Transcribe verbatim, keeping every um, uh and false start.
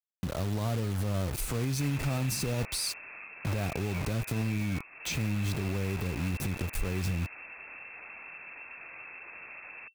a lot of uh, phrasing concepts that will definitely change the way that you think of phrasing.